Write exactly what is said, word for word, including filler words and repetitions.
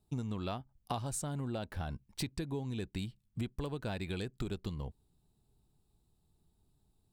നിന്നുള്ള അഹസാനുള്ള ഖാൻ ചിറ്റഗോങ്ങിലെത്തി വിപ്ലവകാരികളെ തുരത്തുന്നു.